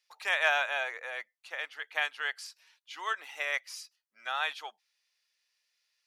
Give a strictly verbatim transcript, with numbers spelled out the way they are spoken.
Ken, uh, uh, uh, Kendrick Kendricks, Jordan Hicks, Nigel